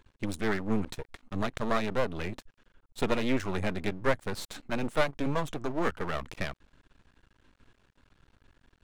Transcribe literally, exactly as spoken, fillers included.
He was very rheumatic, and liked to lie abed late, so that I usually had to get breakfast, and in fact do most of the work around camp.